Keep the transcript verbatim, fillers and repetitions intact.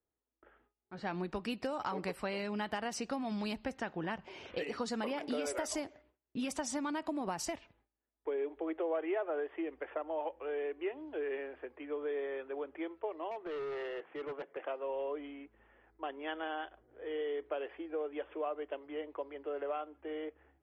O sea, muy poquito, aunque fue una tarde así como muy espectacular. Sí, eh, José María, ¿y esta, se, ¿y esta semana cómo va a ser? Pues un poquito variada, es decir, empezamos eh, bien, eh, en sentido de, de buen tiempo, ¿no? De cielos despejados hoy, mañana eh, parecido, día suave también, con viento de levante,